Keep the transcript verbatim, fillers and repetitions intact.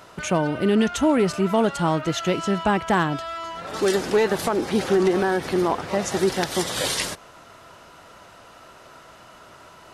Patrol in a notoriously volatile district of Baghdad. We're the, we're the front people in the American lot, okay, so be careful.